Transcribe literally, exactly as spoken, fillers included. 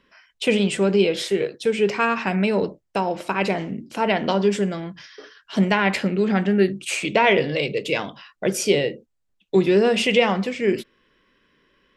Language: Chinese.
确实你说的也是，就是它还没有到发展发展到就是能很大程度上真的取代人类的这样，而且我觉得是这样，就是